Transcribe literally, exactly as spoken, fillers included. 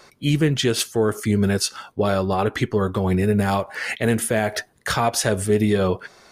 even just for a few minutes while a lot of people are going in and out. And in fact, cops have video